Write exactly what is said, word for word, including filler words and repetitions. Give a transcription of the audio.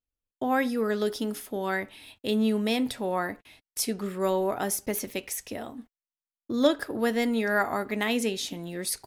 or you are looking for a new mentor to grow a specific skill. Look within your organization, your school,